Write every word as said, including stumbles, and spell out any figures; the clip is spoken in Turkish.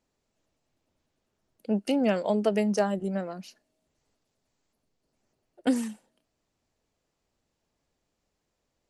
Bilmiyorum, onu da benim cahilliğime var.